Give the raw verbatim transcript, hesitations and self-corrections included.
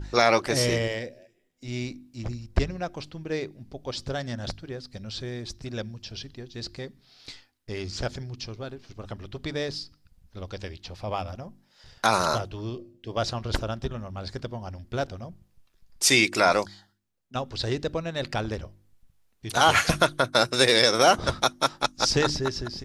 Claro que sí. Eh, y, y tiene una costumbre un poco extraña en Asturias, que no se estila en muchos sitios, y es que eh, se hacen muchos bares. Pues, por ejemplo, tú pides lo que te he dicho, fabada, ¿no? Pues, Ah, claro, tú, tú vas a un restaurante y lo normal es que te pongan un plato, ¿no? sí, claro. No, pues allí te ponen el caldero. Y tú Ah, piensas, ¿de verdad? sí, sí, sí, sí.